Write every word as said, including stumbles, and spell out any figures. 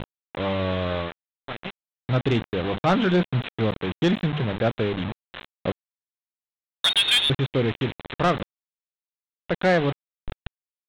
э, на третье Лос-Анджелес, на четвертое Хельсинки, на пятое Рим. История Хельсинки, правда? Такая вот